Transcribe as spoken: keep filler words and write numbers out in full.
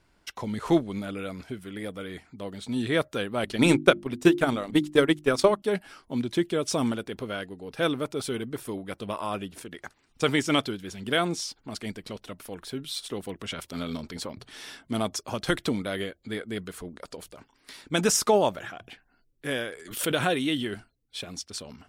kommission eller en huvudledare i Dagens Nyheter. Verkligen inte. Politik handlar om viktiga och riktiga saker. Om du tycker att samhället är på väg att gå åt helvete så är det befogat att vara arg för det. Sen finns det naturligtvis en gräns. Man ska inte klottra på folks hus, slå folk på käften eller någonting sånt. Men att ha ett högt tonläge, det, det är befogat ofta. Men det skaver här. Eh, för det här är ju, känns det som,